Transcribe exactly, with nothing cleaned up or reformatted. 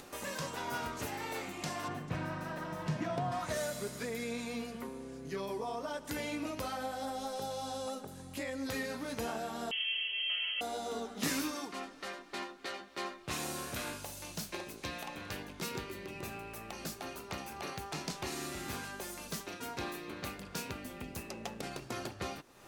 You're all I dream about. Can't live without you.